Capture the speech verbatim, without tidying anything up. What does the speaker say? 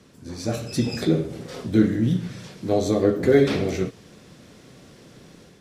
des articles de lui dans un recueil dont je